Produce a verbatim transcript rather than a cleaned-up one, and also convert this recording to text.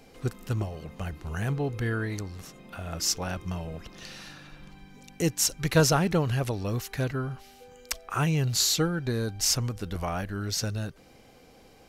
with the mold, my Brambleberry uh, slab mold. It's because I don't have a loaf cutter. I inserted some of the dividers in it